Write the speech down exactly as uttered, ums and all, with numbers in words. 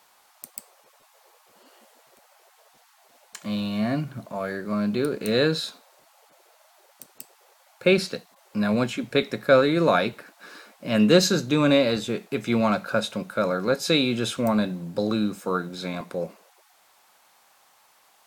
And all you're going to do is paste it. Now once you pick the color you like, and this is doing it as if you want a custom color. Let's say you just wanted blue, for example.